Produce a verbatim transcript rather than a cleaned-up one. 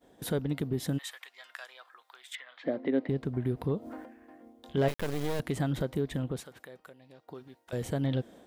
Soybean के बेचने से सटीक जानकारी आप लोग को इस चैनल से आती रहती है, तो वीडियो को लाइक कर दीजिएगा। किसान साथियों, चैनल को सब्सक्राइब करने का कोई भी पैसा नहीं लगता।